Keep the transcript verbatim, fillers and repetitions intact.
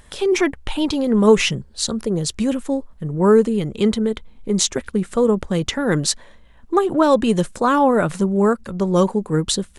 Kindred painting in motion, something as beautiful and worthy and intimate in strictly photoplay terms, might well be the flower of the work of the local groups of